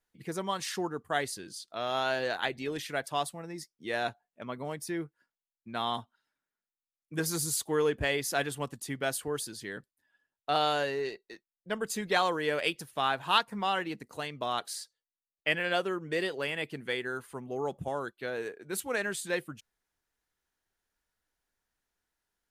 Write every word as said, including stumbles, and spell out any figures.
because I'm on shorter prices. Uh, ideally, should I toss one of these? Yeah. Am I going to? Nah. This is a squirrely pace. I just want the two best horses here. Uh, number two, Gallerio, eight to five. Hot commodity at the claim box. And another Mid-Atlantic Invader from Laurel Park. Uh, this one enters today for